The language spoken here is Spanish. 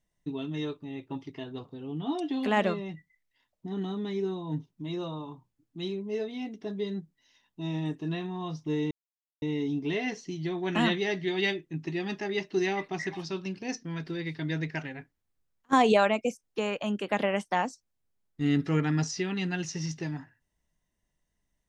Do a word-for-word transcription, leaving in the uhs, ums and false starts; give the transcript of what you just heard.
igual medio eh, complicado, pero no, yo Claro. eh, no, no, me ha ido, me ha ido, me, ha ido me ha ido bien y también eh, tenemos de eh, inglés y yo, bueno, ya Ah, había, yo ya anteriormente había estudiado para ser profesor de inglés, pero me tuve que cambiar de carrera ah, ¿y ahora qué, es- qué- en qué carrera estás? en programación y análisis de sistema.